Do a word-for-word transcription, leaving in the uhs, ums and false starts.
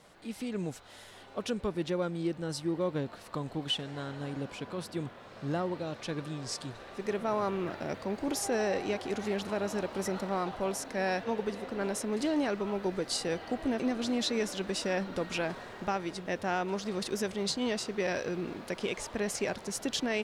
i filmów, o czym powiedziała mi jedna z jurorek w konkursie na najlepszy kostium, Laura Czerwiński. Wygrywałam konkursy, jak i również dwa razy reprezentowałam Polskę. Mogą być wykonane samodzielnie albo mogą być kupne i najważniejsze jest, żeby się dobrze bawić. Ta możliwość uzewnętrznienia siebie, takiej ekspresji artystycznej